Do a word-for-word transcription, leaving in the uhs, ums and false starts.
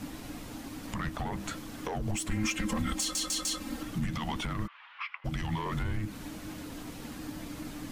Preklad Augustín Štefanec. Vydavateľ Štúdio Nádej.